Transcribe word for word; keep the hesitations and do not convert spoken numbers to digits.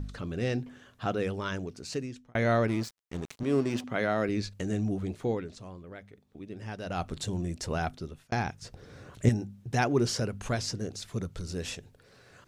coming in, how they align with the city's priorities and the community's priorities, and then moving forward, it's all on the record. We didn't have that opportunity till after the fact. And that would have set a precedence for the position.